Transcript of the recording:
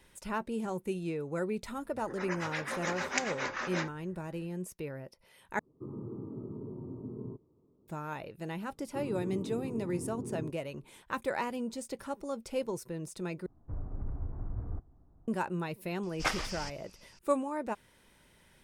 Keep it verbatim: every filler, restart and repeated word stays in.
It's Happy Healthy You, where we talk about living lives that are whole in mind, body, and spirit. Our Five, and I have to tell you, I'm enjoying the results I'm getting after adding just a couple of tablespoons to my green. Gotten my family to try it. For more about